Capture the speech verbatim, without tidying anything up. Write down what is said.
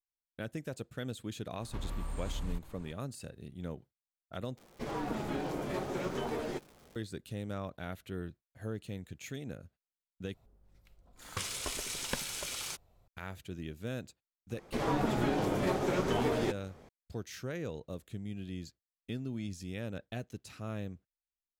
And I think that's a premise we should also just be questioning from the onset. You know, I don't... stories that came out after Hurricane Katrina, they... after the event, that counter the portrayal of communities in Louisiana at the time